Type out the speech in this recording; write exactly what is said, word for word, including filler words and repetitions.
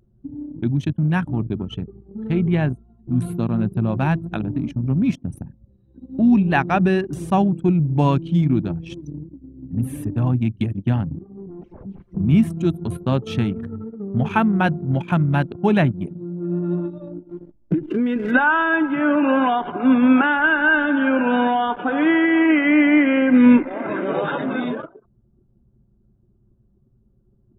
به گوشتون نخورده باشه، خیلی از دوستداران تلاوت البته ایشون رو میشناسن. او لقب صوت الباکی رو داشت، یعنی صدای گریان. نیست جز استاد شیخ محمد محمد حلیه. بسم الله الرحمن الرحیم.